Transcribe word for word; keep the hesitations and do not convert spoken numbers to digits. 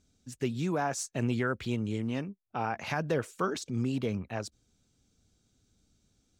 the U S and the European Union uh, had their first meeting as